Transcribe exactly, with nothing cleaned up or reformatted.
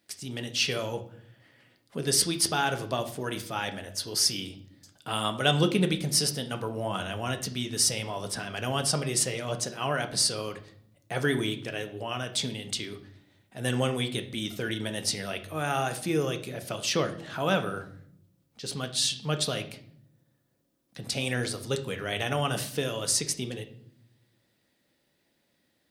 sixty-minute show with a sweet spot of about forty-five minutes. We'll see. Um, but I'm looking to be consistent, number one. I want it to be the same all the time. I don't want somebody to say, oh, it's an hour episode every week that I want to tune into. And then one week it'd be thirty minutes and you're like, well, I feel like I felt short. However, just much much like containers of liquid, right? I don't want to fill a sixty-minute